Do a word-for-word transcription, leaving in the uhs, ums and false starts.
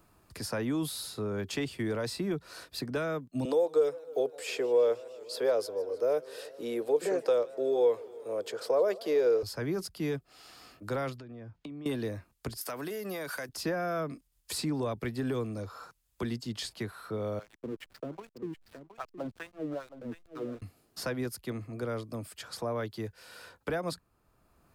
Союз, Чехию и Россию всегда много общего связывало, да, и, в общем-то, о Чехословакии советские граждане имели представление, хотя в силу определенных политических и прочих событий отношения к советским гражданам в Чехословакии, прямо